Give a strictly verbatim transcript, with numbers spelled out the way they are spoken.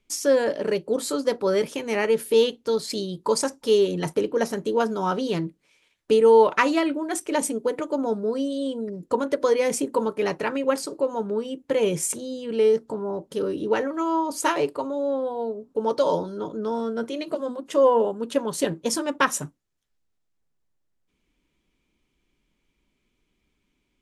uh, recursos de poder generar efectos y cosas que en las películas antiguas no habían. Pero hay algunas que las encuentro como muy, ¿cómo te podría decir? Como que la trama igual son como muy predecibles, como que igual uno sabe como, como todo, no, no, no tiene como mucho, mucha emoción. Eso me pasa.